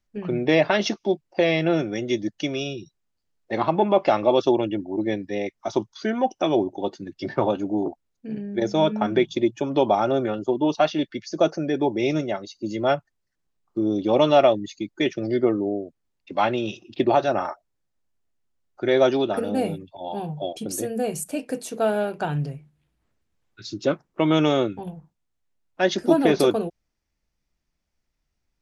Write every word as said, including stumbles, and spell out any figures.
음, 근데 한식 뷔페는 왠지 느낌이 내가 한 번밖에 안 가봐서 그런지 모르겠는데 가서 풀 먹다가 올 것 같은 느낌이어가지고 그래서 음, 단백질이 좀 더 많으면서도 사실 빕스 같은 데도 메인은 양식이지만 그 여러 나라 음식이 꽤 종류별로 이렇게 많이 있기도 하잖아. 그래가지고 근데, 나는 어, 어, 어, 근데 빕스인데 스테이크 추가가 안 돼. 아, 진짜? 그러면은 어, 한식 그거는 뷔페에서 어쨌거나,